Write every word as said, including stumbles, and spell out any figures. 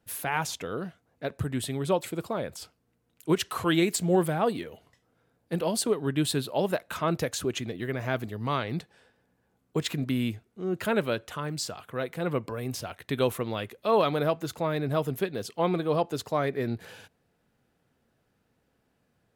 faster at producing results for the clients, which creates more value. And also it reduces all of that context switching that you're going to have in your mind, which can be kind of a time suck, right? Kind of a brain suck to go from like, oh, I'm going to help this client in health and fitness. Oh, I'm going to go help this client in